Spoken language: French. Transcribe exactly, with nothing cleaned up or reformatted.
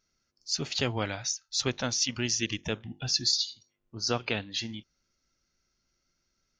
Sophia Wallace souhaite ainsi briser les tabous associés aux organes génitaux.